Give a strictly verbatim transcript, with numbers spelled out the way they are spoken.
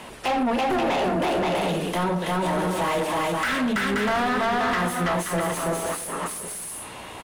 É muito bem, bem, bem. Então, ela vai, vai animar as nossas